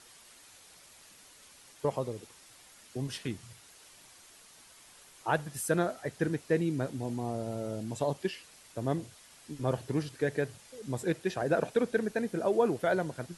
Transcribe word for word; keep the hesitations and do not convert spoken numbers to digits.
روح حضرتك ومشيت. عدت السنه، الترم الثاني ما ما ما, ما سقطتش، تمام، ما رحتلوش كده كده، ما سقطتش عادي، رحت له الترم الثاني في الاول وفعلا ما خدتش